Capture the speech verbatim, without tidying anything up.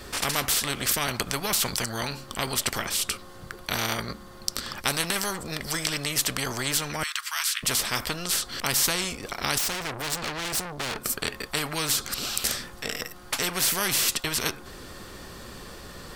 I'm absolutely fine, but there was something wrong. I was depressed. Um, and there never really needs to be a reason why you're depressed, it just happens. I say I say there wasn't a reason, but it, it was, it, it was very, it was, a,